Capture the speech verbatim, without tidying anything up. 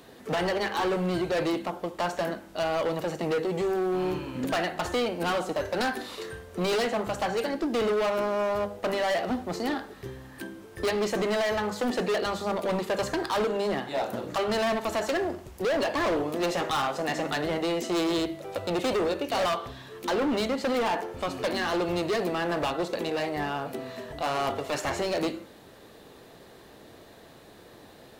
banyaknya alumni juga di fakultas dan uh, universitas yang dia tuju hmm. banyak pasti ngaruh sih, karena nilai sama prestasi kan itu di luar penilaian apa maksudnya yang bisa dinilai langsung, bisa dilihat langsung sama universitas kan alumninya. Ya, kalau nilai sama prestasi kan dia nggak tahu di S M A, misalnya S M A-nya di si individu, tapi kalau alumni dia bisa lihat prospeknya alumni dia gimana, bagus nggak nilainya, uh, prestasi nggak di